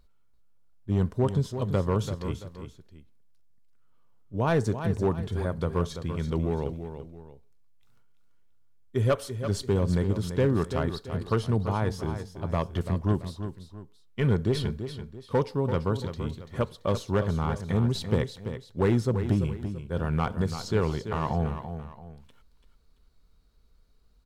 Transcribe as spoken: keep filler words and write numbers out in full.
The importance of diversity. Why is it important to have diversity in the world? It helps dispel negative stereotypes and personal biases about different groups. In addition, cultural diversity helps us recognize and respect ways of being that are not necessarily our own.